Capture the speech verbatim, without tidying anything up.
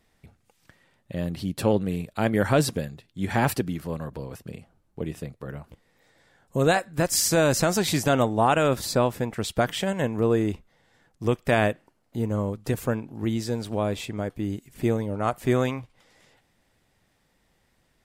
And he told me, I'm your husband. You have to be vulnerable with me. What do you think, Berto? Well, that that's uh, sounds like she's done a lot of self-introspection and really looked at, you know, different reasons why she might be feeling or not feeling.